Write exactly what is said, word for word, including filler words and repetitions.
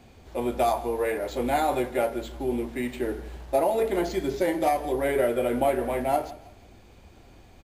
of the Doppler radar. So now they've got this cool new feature. Not only can I see the same Doppler radar that I might or might not